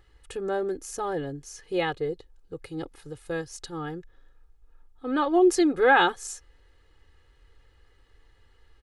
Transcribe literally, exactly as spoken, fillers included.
After a moment's silence, he added, looking up for the first time, "I'm not wanting brass."